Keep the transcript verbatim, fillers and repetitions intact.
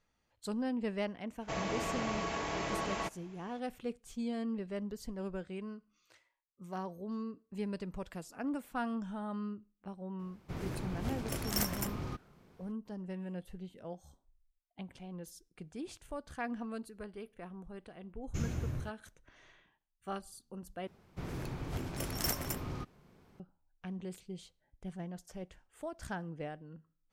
sondern wir werden einfach ein bisschen das letzte Jahr reflektieren. Wir werden ein bisschen darüber reden, warum wir mit dem Podcast angefangen haben, warum wir zueinander gefunden haben. Und dann werden wir natürlich auch ein kleines Gedicht vortragen, haben wir uns überlegt. Wir haben heute ein Buch mitgebracht, was uns beide anlässlich der Weihnachtszeit vortragen werden.